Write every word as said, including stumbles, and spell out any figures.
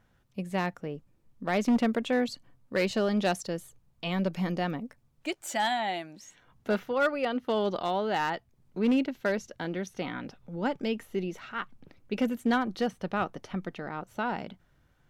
Exactly. Rising temperatures, racial injustice, and a pandemic. Good times. Before we unfold all that, we need to first understand what makes cities hot, because it's not just about the temperature outside.